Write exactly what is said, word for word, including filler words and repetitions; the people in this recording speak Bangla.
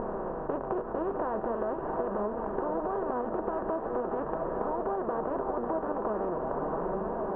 একটি ই-কার্যালয় এবং গ্লোবাল মাল্টিপারপাস প্রজেক্ট গ্লোবাল বাজার উদ্বোধন করেন।